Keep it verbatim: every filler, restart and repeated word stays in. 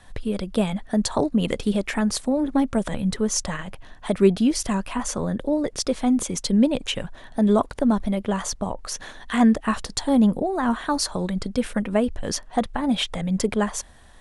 appeared again and told me that he had transformed my brother into a stag, had reduced our castle and all its defences to miniature and locked them up in a glass box, and, after turning all our household into different vapours, had banished them into glass.